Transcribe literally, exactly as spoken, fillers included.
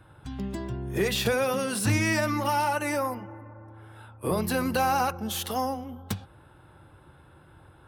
Ich höre sie im Radio und im Datenstrom.